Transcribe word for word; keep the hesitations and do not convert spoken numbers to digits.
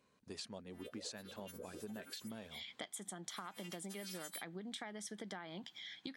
This money would be sent on by the next mail. That sits on top and doesn't get absorbed. I wouldn't try this with a dye ink. You